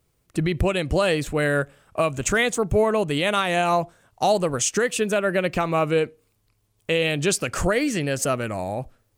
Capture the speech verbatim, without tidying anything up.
to be put in place where of the transfer portal, the N I L, all the restrictions that are going to come of it, and just the craziness of it all,